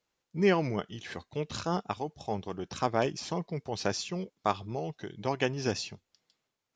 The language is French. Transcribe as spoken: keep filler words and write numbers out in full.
Néanmoins, ils furent contraints à reprendre le travail sans compensation par manque d'organisation.